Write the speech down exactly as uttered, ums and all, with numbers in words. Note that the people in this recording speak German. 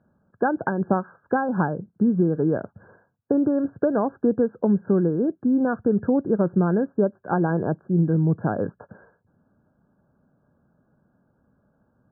Ganz einfach Sky High, die Serie. In dem Spin-off geht es um Soleil, die nach dem Tod ihres Mannes jetzt alleinerziehende Mutter ist.